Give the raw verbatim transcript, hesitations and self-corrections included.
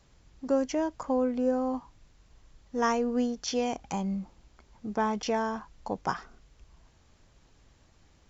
George Collyer Lai Weijie and Balraj Gopal